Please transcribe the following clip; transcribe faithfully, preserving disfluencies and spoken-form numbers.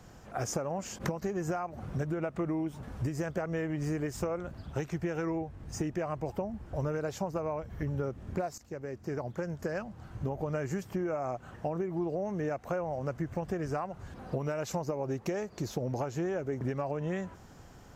À Sallanches, planter des arbres, mettre de la pelouse, désimperméabiliser les sols, récupérer l'eau, c'est hyper important. On avait la chance d'avoir une place qui avait été en pleine terre, donc on a juste eu à enlever le goudron, mais après on a pu planter les arbres. On a la chance d'avoir des quais qui sont ombragés avec des marronniers.